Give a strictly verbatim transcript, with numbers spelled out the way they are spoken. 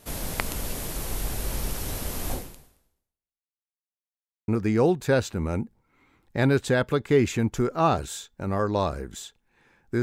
Of the Old Testament and its application to us and our lives.